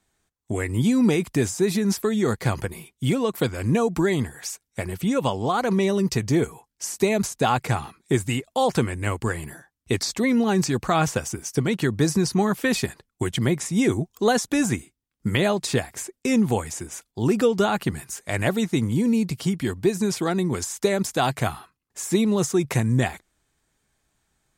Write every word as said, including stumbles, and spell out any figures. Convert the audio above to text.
When you make decisions for your company, you look for the no-brainers. And if you have a lot of mailing to do, Stamps dot com is the ultimate no-brainer. It streamlines your processes to make your business more efficient, which makes you less busy. Mail checks, invoices, legal documents, and everything you need to keep your business running with Stamps dot com. Seamlessly connect.